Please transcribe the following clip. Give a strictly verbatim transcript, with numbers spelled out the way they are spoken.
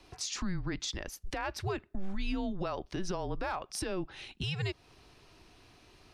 That's true richness. That's what real wealth is all about. So even if